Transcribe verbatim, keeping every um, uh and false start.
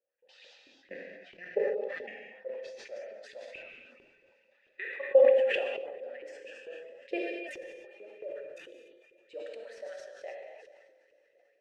这个